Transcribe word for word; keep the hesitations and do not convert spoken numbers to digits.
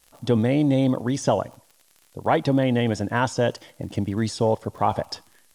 Domain name reselling. The right domain name is an asset and can be resold for profit.